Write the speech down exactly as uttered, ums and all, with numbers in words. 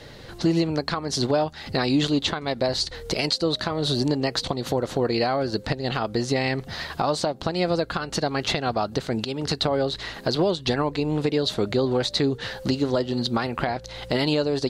Please leave them in the comments as well, and I usually try my best to answer those comments within the next twenty-four to forty-eight hours, depending on how busy I am. I also have plenty of other content on my channel about different gaming tutorials, as well as general gaming videos for Guild Wars two, League of Legends, Minecraft, and any others that